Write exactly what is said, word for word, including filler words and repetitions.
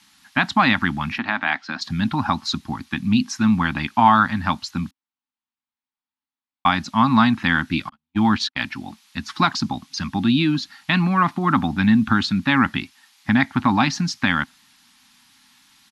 That's why everyone should have access to mental health support that meets them where they are and helps them. Provides online therapy on your schedule. It's flexible, simple to use, and more affordable than in-person therapy. Connect with a licensed therapist